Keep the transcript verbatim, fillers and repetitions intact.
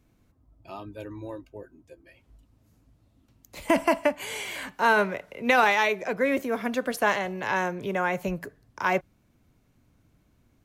um, that are more important than me. um, no, I, I agree with you one hundred percent. And, um, you know, I think I